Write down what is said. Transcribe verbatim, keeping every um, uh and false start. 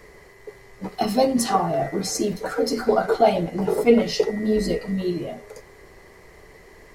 "Eventide" received critical acclaim in the Finnish music media.